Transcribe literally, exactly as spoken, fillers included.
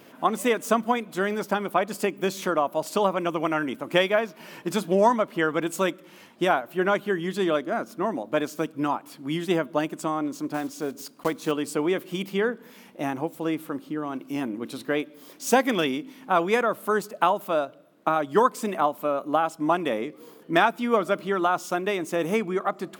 Honestly, at some point during this time, if I just take this shirt off, I'll still have another one underneath, okay, guys? It's just warm up here, but it's like, yeah, if you're not here, usually you're like, yeah, it's normal, but it's like not. We usually have blankets on, and sometimes it's quite chilly, so we have heat here, and hopefully from here on in, which is great. Secondly, uh, we had our first Alpha, uh, Yorkson Alpha last Monday. Matthew, I was up here last Sunday and said, hey, we were up to